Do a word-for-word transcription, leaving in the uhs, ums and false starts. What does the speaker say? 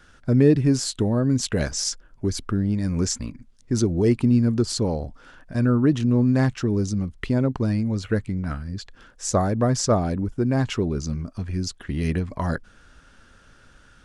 Amid his storm and stress, whispering and listening, his awakening of the soul, an original naturalism of piano playing was recognized, side by side with the naturalism of his creative art.